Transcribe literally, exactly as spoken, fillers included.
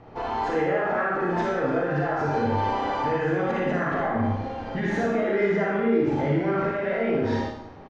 Saya entrepreneur berjasa. There's no time problem. You suck at Vietnamese and you want to play the English.